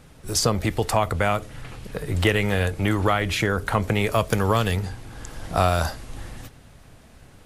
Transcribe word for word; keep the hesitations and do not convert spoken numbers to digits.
Some people talk about getting a new rideshare company up and running. Uh,